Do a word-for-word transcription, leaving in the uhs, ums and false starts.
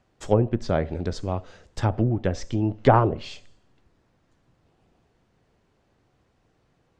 Freund bezeichnen. Das war tabu, das ging gar nicht.